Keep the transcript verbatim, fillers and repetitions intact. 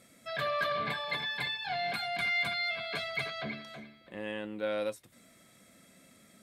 And uh, that's the